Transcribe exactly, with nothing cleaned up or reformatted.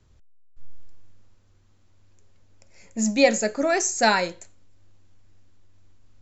сбер закрой сайт